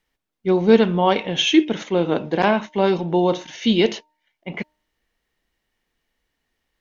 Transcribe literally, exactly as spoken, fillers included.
Jo wurde mei in superflugge draachfleugelboard ferfierd en krije